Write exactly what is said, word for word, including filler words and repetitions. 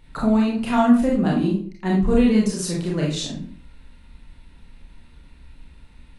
coin counterfeit money and put it into circulation.